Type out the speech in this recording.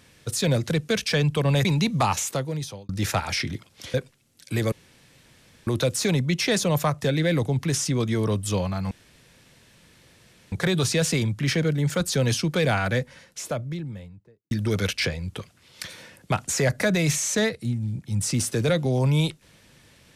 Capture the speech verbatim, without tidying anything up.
L'inflazione al tre per cento non è, quindi basta con i soldi facili. Le valutazioni B C E sono fatte a livello complessivo di Eurozona. Non credo sia semplice per l'inflazione superare stabilmente il due per cento. Ma se accadesse, insiste Dragoni,